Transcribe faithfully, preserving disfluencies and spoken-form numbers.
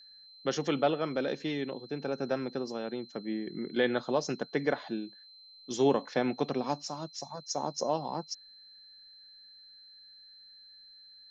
بشوف البلغم بلاقي فيه نقطتين ثلاثه دم كده صغيرين، فبي... لان خلاص انت بتجرح ال- زورك، فاهم، من كتر العطس، عطس عطس عطس اه عطس.